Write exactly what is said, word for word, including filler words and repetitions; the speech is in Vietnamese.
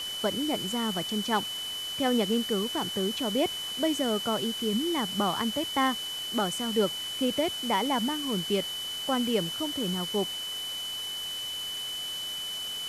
vẫn nhận ra và trân trọng. Theo nhà nghiên cứu Phạm Tứ cho biết, bây giờ có ý kiến là bỏ ăn Tết ta, bỏ sao được khi Tết đã là mang hồn Việt, quan điểm không thể nào gục.